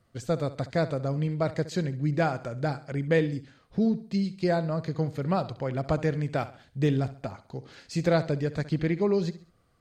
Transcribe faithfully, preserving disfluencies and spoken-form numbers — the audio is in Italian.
è stata attaccata da un'imbarcazione guidata da ribelli Houthi che hanno anche confermato poi la paternità dell'attacco. Si tratta di attacchi pericolosi